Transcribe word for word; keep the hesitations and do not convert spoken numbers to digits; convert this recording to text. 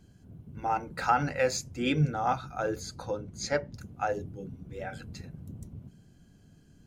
Man kann es demnach als Konzeptalbum werten.